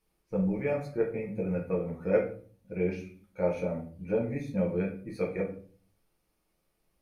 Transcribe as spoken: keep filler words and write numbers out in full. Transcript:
Zamówiłem w sklepie internetowym chleb, ryż, kaszę, dżem wiśniowy i sok jabłkowy.